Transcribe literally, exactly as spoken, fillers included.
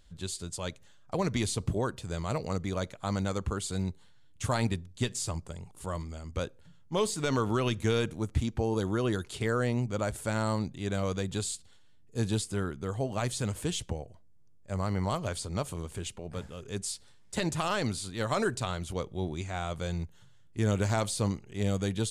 Just, it's like, I want to be a support to them. I don't want to be like I'm another person trying to get something from them. But most of them are really good with people. They really are caring, that I found. You know, they just, it just their their whole life's in a fishbowl. And I mean, my life's enough of a fishbowl, but it's ten times, or a hundred times what, what we have. And, you know, to have some, you know, they just